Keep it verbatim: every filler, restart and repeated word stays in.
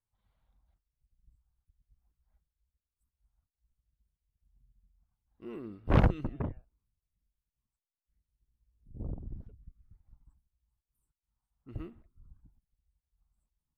Mm. Mhm.